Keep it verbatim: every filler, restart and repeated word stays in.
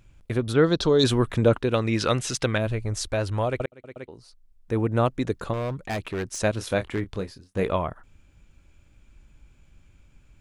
If observatories were conducted on these unsystematic and spasmodic cycles, they would not be the calm, accurate, satisfactory places they are.